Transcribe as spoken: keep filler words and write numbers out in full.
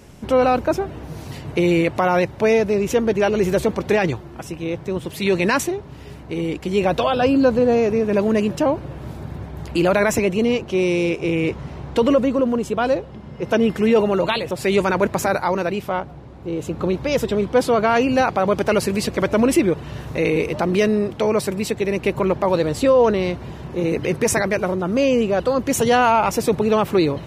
dentro de la barcaza, eh, para después de diciembre tirar la licitación por tres años. Así que este es un subsidio que nace, eh, que llega a todas las islas de, de, de Laguna de Quinchao, y la otra gracia que tiene que eh, todos los vehículos municipales están incluidos como locales, entonces ellos van a poder pasar a una tarifa de cinco mil pesos, ocho mil pesos a cada isla para poder prestar los servicios que presta el municipio. Eh, también todos los servicios que tienen que ver con los pagos de pensiones, eh, empieza a cambiar las rondas médicas, todo empieza ya a hacerse un poquito más fluido.